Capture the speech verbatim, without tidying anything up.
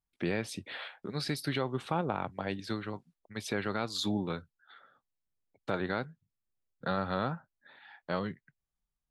P S. Eu não sei se tu já ouviu falar, mas eu jo- comecei a jogar Zula, tá ligado? Aham. É um...